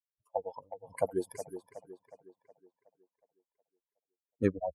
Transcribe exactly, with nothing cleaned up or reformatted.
pour avoir un câble U S B C. Mais bon,